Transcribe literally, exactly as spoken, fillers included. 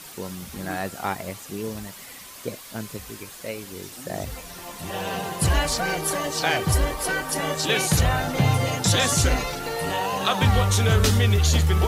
from, you know, as artists, we all want to get onto bigger stages. So hey, listen, listen. I've been watching her a minute. She's been